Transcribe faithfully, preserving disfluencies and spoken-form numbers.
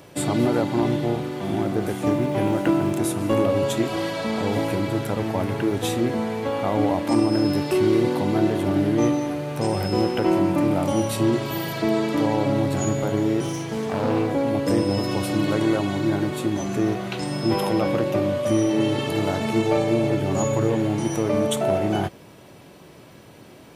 सामने आपको मुझे देखेबी हेलमेट केमती सुंदर लगुच केमती तार क्वालिटी अच्छी आपण मैंने देखिए कमेंट जनइबे तो हेलमेट केमती लगुच तो मुझे जानीपारि मत बहुत पसंद लगे मुझे जानी मत यूज कलापर केमती लगे जना पड़ो मुझे तो यूज करना।